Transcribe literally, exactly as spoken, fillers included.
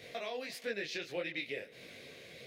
God always finishes what he began.